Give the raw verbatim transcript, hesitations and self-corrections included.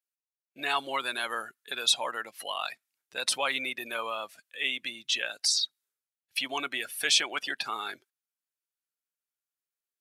Now more than ever, it is harder to fly. That's why you need to know of A B Jets. If you want to be efficient with your time,